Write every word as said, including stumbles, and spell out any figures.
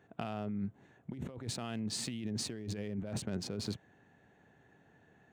Um, we focus on seed and Series A investments. So this is